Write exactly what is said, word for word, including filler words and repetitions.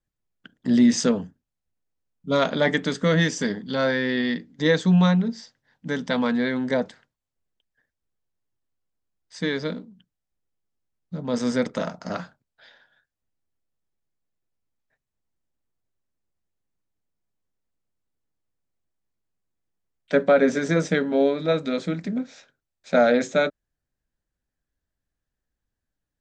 Listo. La, la que tú escogiste, la de diez humanos del tamaño de un gato. Sí, esa, la más acertada. Ah, ¿te parece si hacemos las dos últimas? O sea, esta,